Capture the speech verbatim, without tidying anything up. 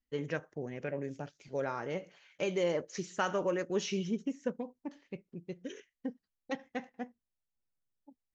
del Giappone, però lui in particolare, ed è fissato con le cuoci riso.